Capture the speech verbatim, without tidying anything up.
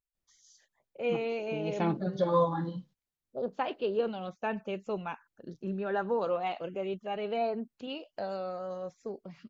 Ma sì, E, sono ancora giovani. sai che io, nonostante insomma il mio lavoro è organizzare eventi, eh, su